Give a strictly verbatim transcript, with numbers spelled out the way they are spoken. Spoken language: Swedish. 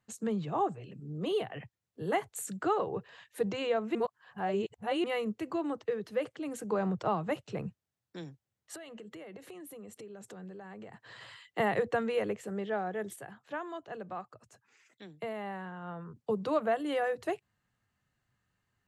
men jag vill mer. Let's go. För det jag vill, när jag inte går mot utveckling så går jag mot avveckling. Mm. Så enkelt är det. Det finns ingen stillastående läge. Eh, utan vi är liksom i rörelse. Framåt eller bakåt. Mm. Eh, och då väljer jag utveckling.